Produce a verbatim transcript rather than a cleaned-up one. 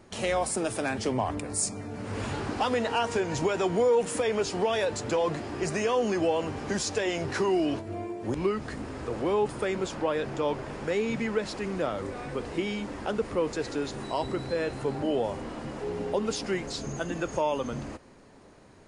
Chaos in the financial markets. I'm in Athens, where the world-famous riot dog is the only one who's staying cool. Luke, the world-famous riot dog, may be resting now, but he and the protesters are prepared for more. On the streets and in the parliament,